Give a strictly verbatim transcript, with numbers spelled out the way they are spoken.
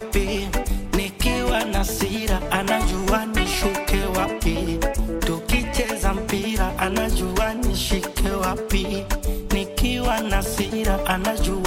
Nikiwa na sira anajua nishuke wapi. Tukicheza mpira anajua nishike wapi. Nikiwa na sira anajua